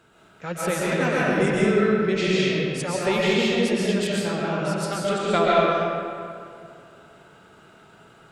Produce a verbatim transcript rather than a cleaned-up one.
God saying, I got a bigger mission. Salvation isn't just about us. It's not just about